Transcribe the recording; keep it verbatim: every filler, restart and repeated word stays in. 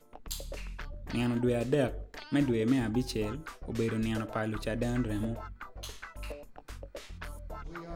Niano dwe adek me dwe me abichiel obedo niano pa Lucha Dan Remo.